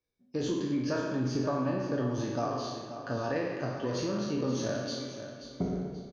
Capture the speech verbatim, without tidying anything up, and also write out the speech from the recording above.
És utilitzat principalment per musicals, cabaret, actuacions i concerts.